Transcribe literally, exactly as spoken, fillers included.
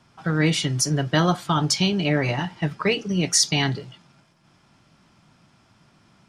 Operations in the Bellefontaine area have greatly expanded.